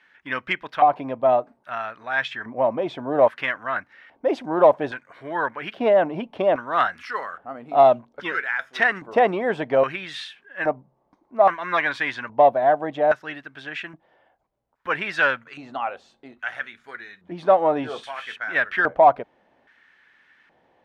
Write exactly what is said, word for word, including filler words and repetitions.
You know, people talking about uh, last year, well, Mason Rudolph can't run. Mason Rudolph isn't horrible. He can he can run. Sure. I mean, he's um, a good know, athlete. Ten, for... ten years ago, he's in a, no, I'm not going to say he's an above average athlete at the position, but he's a... He's not a, a heavy-footed... He's not one of these... Pure pocket passer. Yeah, pure pocket.